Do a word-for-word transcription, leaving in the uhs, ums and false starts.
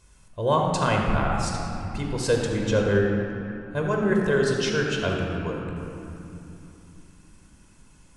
A long time passed, and people said to each other, "I wonder if there is a church out in the wood."